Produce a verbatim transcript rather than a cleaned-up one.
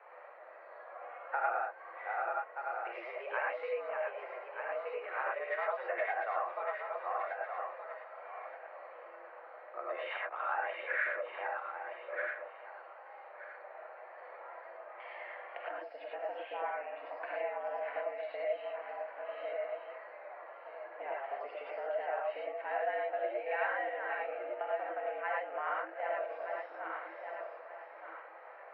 Aber, aber, aber, die sind die einzigen, die sind die einzigen Radiogeschosse der Station von Station. Und ich habe reiche Schwäche, reiche Schwäche. Du hast dich besser schlagen, okay, aber vorsichtig. Ja, vorsichtig sollte er auf jeden Fall sein, völlig egal, eigentlich, was er von dem halten mag, der muss recht nach.